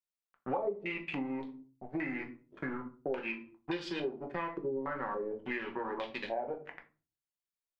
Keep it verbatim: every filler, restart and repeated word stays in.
Y T P Z two forty. This is the top of the line R E S. We are very lucky to have it.